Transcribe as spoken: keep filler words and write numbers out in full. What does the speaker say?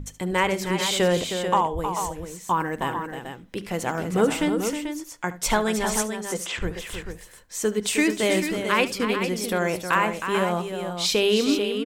And that is, and that we should, should always, always honor them, honor them because, because our emotions, our emotions are telling, are telling us, us the truth. truth. So the so truth the is, truth when is, I tune into the story, story, I feel, I feel shame, shame